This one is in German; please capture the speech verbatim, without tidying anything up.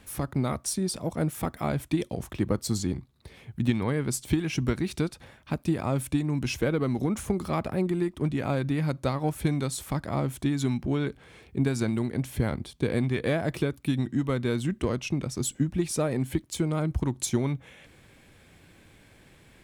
Fuck Nazis auch ein Fuck AfD-Aufkleber zu sehen. Wie die Neue Westfälische berichtet, hat die AfD nun Beschwerde beim Rundfunkrat eingelegt und die A R D hat daraufhin das Fuck AfD-Symbol in der Sendung entfernt. Der N D R erklärt gegenüber der Süddeutschen, dass es üblich sei, in fiktionalen Produktionen